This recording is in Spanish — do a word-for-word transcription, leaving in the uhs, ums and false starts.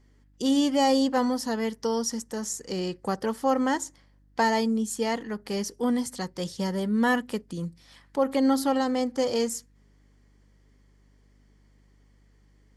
Y de ahí vamos a ver todas estas eh, cuatro formas para iniciar lo que es una estrategia de marketing, porque no solamente es